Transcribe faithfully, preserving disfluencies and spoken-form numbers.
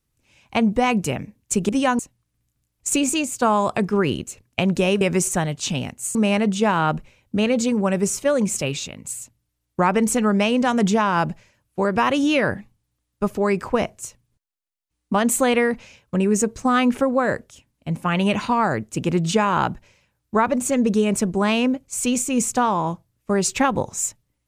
and begged him to give the young. C C Stahl agreed and gave his son a chance. Man a job managing one of his filling stations. Robinson remained on the job for about a year before he quit. Months later, when he was applying for work and finding it hard to get a job, Robinson began to blame C C Stahl for his troubles.